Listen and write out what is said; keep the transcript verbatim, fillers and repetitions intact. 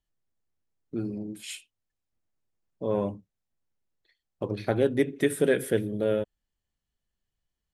مش- اه. طب الحاجات دي بتفرق في ال...